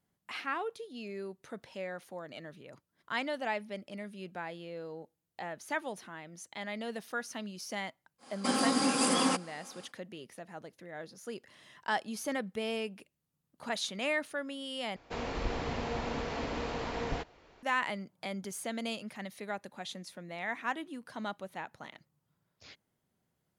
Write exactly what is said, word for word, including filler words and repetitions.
How do you prepare for an interview? I know that I've been interviewed by you uh, several times, and I know the first time you sent, unless I'm doing this, which could be because I've had like three hours of sleep, uh, you sent a big questionnaire for me and that and, and disseminate and kind of figure out the questions from there. How did you come up with that plan?